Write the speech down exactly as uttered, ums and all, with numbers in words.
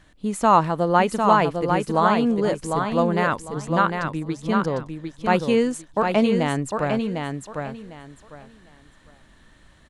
He saw how the light of life that his lying lips had blown out was not to be rekindled by his or any man's breath.